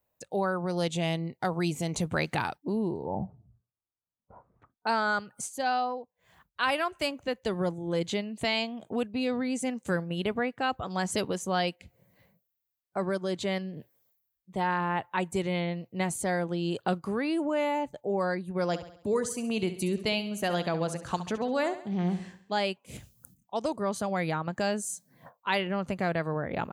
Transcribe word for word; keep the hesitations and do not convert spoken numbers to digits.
or religion a reason to break up? Ooh. Um, so I don't think that the religion thing would be a reason for me to break up unless it was like a religion that I didn't necessarily agree with, or you were like forcing me to do things that like I wasn't comfortable with. Mm-hmm. Like, although girls don't wear yarmulkes, I don't think I would ever wear a yarmulke.